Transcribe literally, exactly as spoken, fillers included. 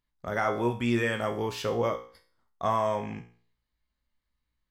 Like, I will be there and I will show up. Um,